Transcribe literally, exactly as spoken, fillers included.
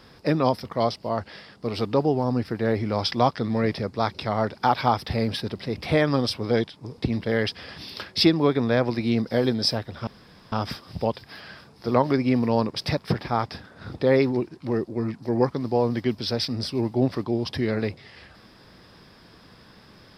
in off the crossbar, but it was a double whammy for Derry. He lost Lachlan Murray to a black card at half time, so to play ten minutes without team players. Shane Wigan levelled the game early in the second half, but the longer the game went on, it was tit for tat. Derry were, were, were, were working the ball into good positions. We were going for goals too early.